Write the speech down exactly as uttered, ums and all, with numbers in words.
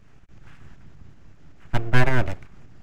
подбородок